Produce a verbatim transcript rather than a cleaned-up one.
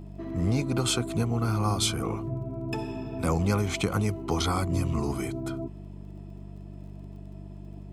Nikdo se k němu nehlásil. Neuměl ještě ani pořádně mluvit.